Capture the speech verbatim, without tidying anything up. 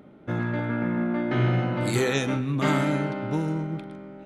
یه مرد بود